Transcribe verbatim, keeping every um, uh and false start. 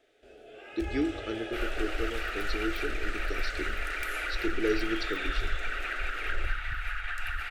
The Duke undertook a program of conservation in the castle, stabilizing its condition.